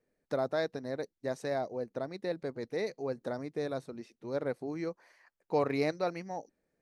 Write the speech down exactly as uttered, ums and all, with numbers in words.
trata de tener ya sea o el trámite del P P T o el trámite de la solicitud de refugio corriendo al mismo,